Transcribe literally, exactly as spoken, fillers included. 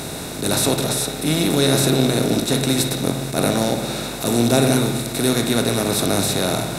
de las otras. Y voy a hacer un, un checklist para no abundar, creo que aquí va a tener una resonancia